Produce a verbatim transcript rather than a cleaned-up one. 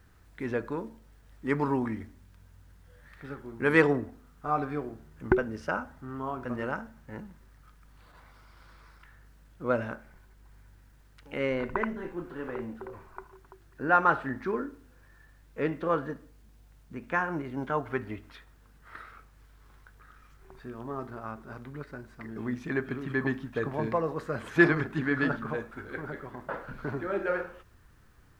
Kesako, les brouilles. Le verrou. Ah, le verrou. Pas ça. Non, pas là. Hein? Voilà. E ventre contro ventre. La mà sul ciul e un tros de, de carne és un trau petit. C'est vraiment à, à double sens. Ça, mais oui, c'est le petit je, bébé je, qui tète. Je comprends pas l'autre sens. C'est le petit bébé qui tète. D'accord.